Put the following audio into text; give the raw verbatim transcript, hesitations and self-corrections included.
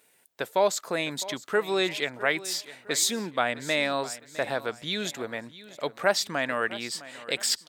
The false claims to privilege and rights assumed by males that have abused women, oppressed minorities, excluded